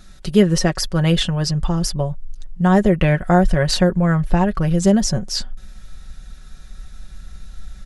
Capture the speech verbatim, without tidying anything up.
To give this explanation was impossible. Neither dared Arthur assert more emphatically his innocence.